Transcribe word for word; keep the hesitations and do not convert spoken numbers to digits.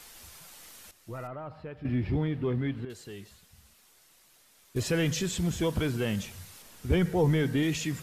Guarará, sete de junho de dois mil e dezesseis. Excelentíssimo senhor presidente, venho por meio deste